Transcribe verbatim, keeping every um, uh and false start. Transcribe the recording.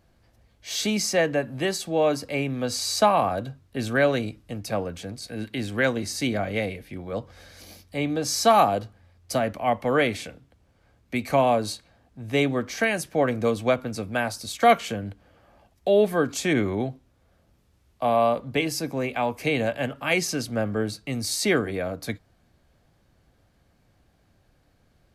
she said that this was a Mossad, Israeli intelligence, Israeli C I A, if you will, a Mossad-type operation, because they were transporting those weapons of mass destruction over to uh, basically Al-Qaeda and ISIS members in Syria to